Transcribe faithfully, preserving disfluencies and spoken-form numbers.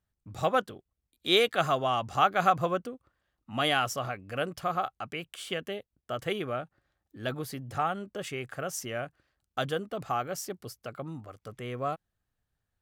भवतु एकः वा भागः भवतु, मया सः ग्रन्थः अपेक्ष्यते तथैव लघुसिद्धान्तशेखरस्य अजन्तभागस्य पुस्तकं वर्तते वा?